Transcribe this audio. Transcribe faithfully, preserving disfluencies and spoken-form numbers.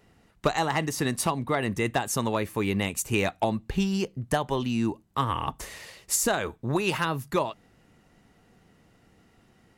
But Ella Henderson and Tom Grennan did. That's on the way for you next here on P W R. So we have got